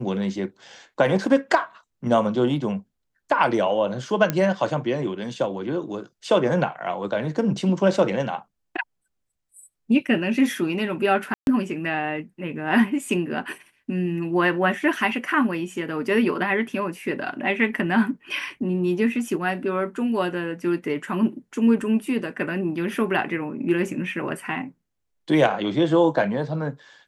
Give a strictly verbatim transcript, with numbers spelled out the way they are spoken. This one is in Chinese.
国的那些，感觉特别尬，你知道吗？就是一种尬聊啊，他说半天好像别人有的人笑，我觉得我笑点在哪儿啊？我感觉根本听不出来笑点在哪儿。你可能是属于那种比较传统型的那个性格，嗯，我我是还是看过一些的，我觉得有的还是挺有趣的，但是可能你你就是喜欢，比如说中国的，就得传中规中矩的，可能你就受不了这种娱乐形式，我猜。对呀，有些时候感觉他们